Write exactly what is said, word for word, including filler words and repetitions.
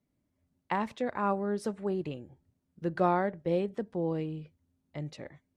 After hours of waiting, the guard bade the boy enter.